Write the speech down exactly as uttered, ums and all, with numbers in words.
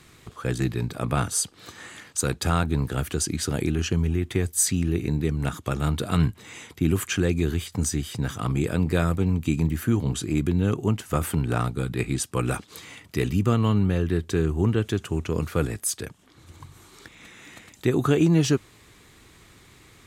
Präsident Abbas. Seit Tagen greift das israelische Militär Ziele in dem Nachbarland an. Die Luftschläge richten sich nach Armeeangaben gegen die Führungsebene und Waffenlager der Hisbollah. Der Libanon meldete hunderte Tote und Verletzte. Der ukrainische